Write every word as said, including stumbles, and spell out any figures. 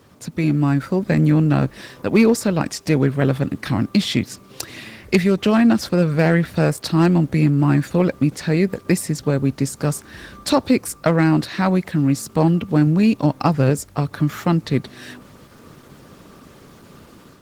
to being mindful, then you'll know that we also like to deal with relevant and current issues. If you're joining us for the very first time on Being Mindful, let me tell you that this is where we discuss topics around how we can respond when we or others are confronted